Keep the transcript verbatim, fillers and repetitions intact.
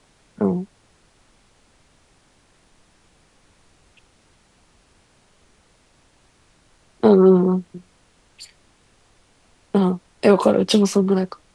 うん。うんうんうん。うん。え、わかる。うちもそんぐらいか。